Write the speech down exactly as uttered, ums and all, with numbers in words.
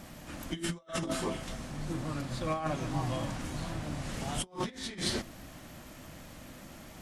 if you are truthful. So this is